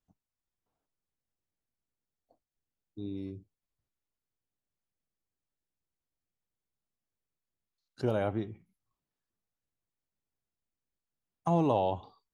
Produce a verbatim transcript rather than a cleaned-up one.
อืมคืออะไรครับพี่เอ้าเหรอ